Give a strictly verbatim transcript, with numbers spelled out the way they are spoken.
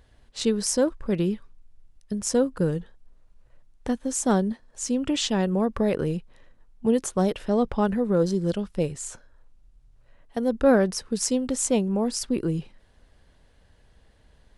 She was so pretty and so good that the sun seemed to shine more brightly when its light fell upon her rosy little face, and the birds would seem to sing more sweetly.